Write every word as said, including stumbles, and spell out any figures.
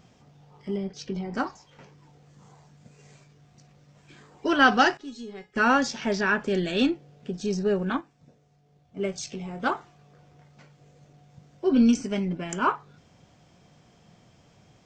على هذا الشكل هذا. ولابا كيجي هكا شي حاجه عاطيه للعين، كتجي زويونه على هذا الشكل هذا. وبالنسبه للنباله